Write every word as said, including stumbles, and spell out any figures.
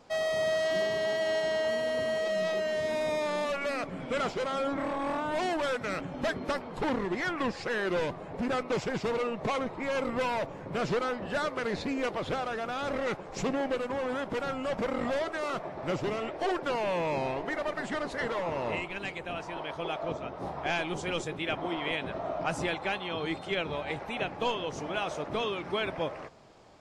De Nacional, Rubén Bentancur, bien Lucero, tirándose sobre el palo izquierdo. Nacional ya merecía pasar a ganar. Su número nueve de penal no perdona. Nacional uno, Mira Marmención cero. Y gana que estaba haciendo mejor la cosa. Eh, Lucero se tira muy bien hacia el caño izquierdo, estira todo su brazo, todo el cuerpo.